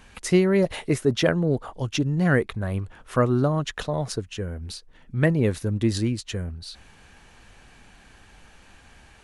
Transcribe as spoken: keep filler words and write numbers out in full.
Bacteria is the general or generic name for a large class of germs, many of them disease germs.